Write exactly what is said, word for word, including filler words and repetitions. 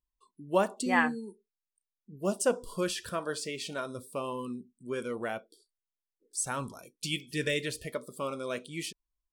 What do yeah. you, what's a push conversation on the phone with a rep sound like? Do you, do they just pick up the phone and they're like, you should